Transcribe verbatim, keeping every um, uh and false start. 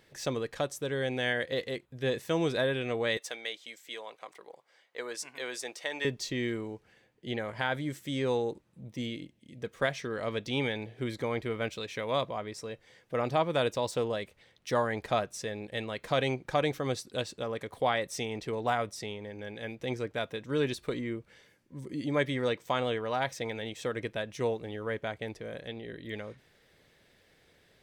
some of the cuts that are in there. It, it the film was edited in a way to make you feel uncomfortable. It was mm-hmm. it was intended to, you know, have you feel the the pressure of a demon who's going to eventually show up, obviously. But on top of that, it's also like jarring cuts and, and like cutting cutting from a, a like a quiet scene to a loud scene and, and and things like that that really just put you. You might be like finally relaxing, and then you sort of get that jolt, and you're right back into it, and you're you know.